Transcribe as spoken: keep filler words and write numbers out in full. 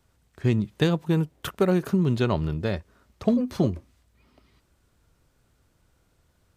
괜히 내가 보기에는 특별하게 큰 문제는 없는데 통풍.